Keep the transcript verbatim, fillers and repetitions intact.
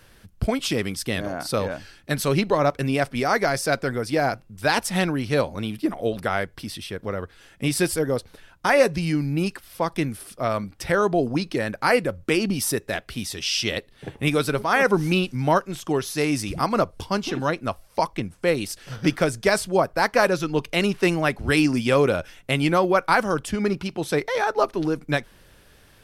point shaving scandal. Yeah, so, yeah. and so he brought up, and the F B I guy sat there and goes, yeah, that's Henry Hill. And he's, you know, old guy, piece of shit, whatever. And he sits there and goes, I had the unique fucking um, terrible weekend. I had to babysit that piece of shit. And he goes, that if I ever meet Martin Scorsese, I'm going to punch him right in the fucking face, because guess what? That guy doesn't look anything like Ray Liotta. And you know what? I've heard too many people say, hey, I'd love to live next.